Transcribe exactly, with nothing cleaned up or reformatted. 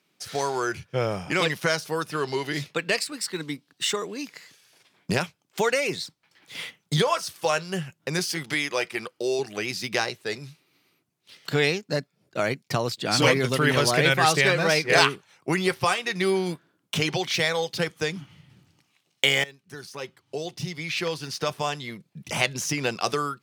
forward. Uh, you know, when you fast forward through a movie. But next week's going to be a short week. Yeah. Four days. You know what's fun? And this would be like an old lazy guy thing. Okay. That, all right. Tell us, John. So how you're the three of us life. Can understand this? Right, yeah. Right. When you find a new cable channel type thing, and there's like old T V shows and stuff on you hadn't seen on other